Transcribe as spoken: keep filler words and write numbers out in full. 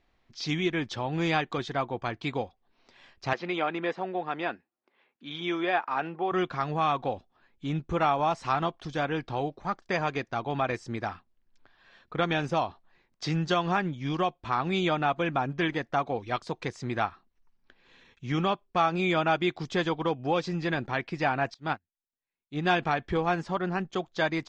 지위를 정의할 것이라고 밝히고 자신이 연임에 성공하면 이유의 안보를 강화하고 인프라와 산업 투자를 더욱 확대하겠다고 말했습니다. 그러면서 진정한 유럽 방위연합을 만들겠다고 약속했습니다. 유럽 방위연합이 구체적으로 무엇인지는 밝히지 않았지만 이날 발표한 서른한 쪽짜리